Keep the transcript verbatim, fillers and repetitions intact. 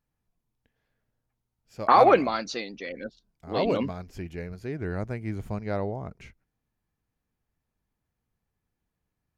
So I, I wouldn't mind seeing Jameis. I wouldn't him. mind seeing Jameis either. I think he's a fun guy to watch.